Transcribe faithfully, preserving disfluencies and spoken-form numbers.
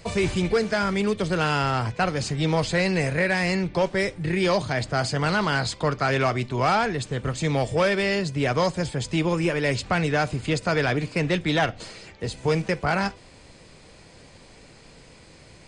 doce y cincuenta minutos de la tarde, seguimos en Herrera en COPE Rioja. Esta semana más corta de lo habitual. Este próximo jueves, día doce, es festivo, Día de la Hispanidad y fiesta de la Virgen del Pilar. Es puente para